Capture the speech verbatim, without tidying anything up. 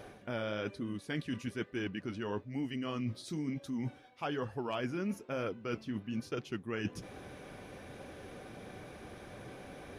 uh, to thank you, Giuseppe, because you're moving on soon to higher horizons, uh, but you've been such a great